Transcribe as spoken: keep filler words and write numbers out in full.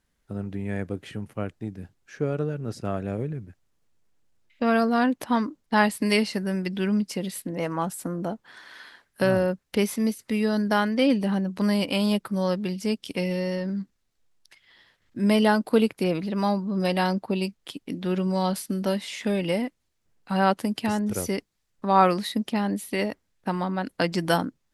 Sanırım dünyaya bakışım farklıydı. Şu aralar nasıl, hala öyle mi? Şu aralar tam tersinde yaşadığım bir durum içerisindeyim aslında. Aa, Ee, pesimist bir yönden değil de hani buna en yakın olabilecek e, melankolik diyebilirim ama bu melankolik durumu aslında şöyle hayatın ıstırap. kendisi, varoluşun kendisi tamamen acıdan.